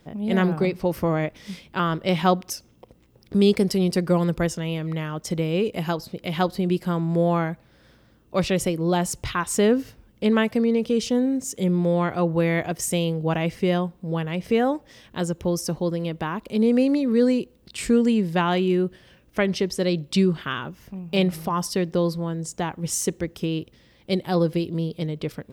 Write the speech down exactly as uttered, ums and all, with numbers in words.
Yeah. And I'm grateful for it. Um, it helped me continue to grow in the person I am now today. It helps me, it helps me become more, or should I say less passive in my communications and more aware of saying what I feel when I feel, as opposed to holding it back. And it made me really, truly value friendships that I do have mm-hmm. and fostered those ones that reciprocate and elevate me in a different